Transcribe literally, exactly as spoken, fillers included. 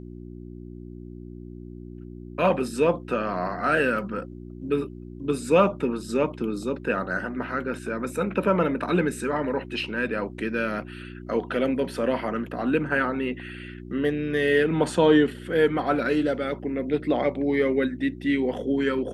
اه بالظبط. آه ايوه ب... ب... بالظبط بالظبط بالظبط، يعني اهم حاجه السباحه. بس انت فاهم، انا متعلم السباحه ما روحتش نادي او كده او الكلام ده. بصراحه انا متعلمها يعني من المصايف مع العيله بقى. كنا بنطلع ابويا ووالدتي واخويا